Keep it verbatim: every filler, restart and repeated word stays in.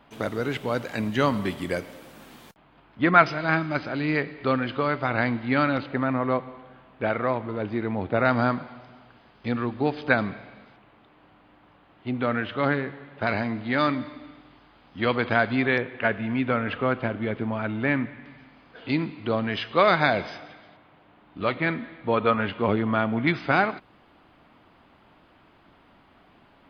پرورش باید انجام بگیرد. یه مسئله هم مسئله دانشگاه فرهنگیان است که من حالا در راه به وزیر محترم هم این رو گفتم. این دانشگاه فرهنگیان یا به تعبیر قدیمی دانشگاه تربیت معلم این دانشگاه هست، لکن با دانشگاه‌های معمولی فرق